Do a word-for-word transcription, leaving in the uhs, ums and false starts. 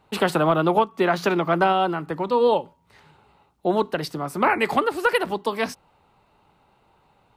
しかしたらまだ残っていらっしゃるのかななんてことを思ったりしてます。まあね、こんなふざけたポッドキャスト